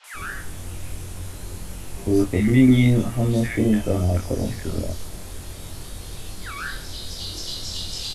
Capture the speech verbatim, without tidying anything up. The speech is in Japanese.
エビに反応してるみたいなのあるから、それは。